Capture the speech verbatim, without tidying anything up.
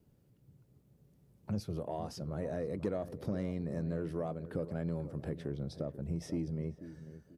This was awesome. I, I get off the plane, and there's Robin Cook, and I knew him from pictures and stuff, and he sees me.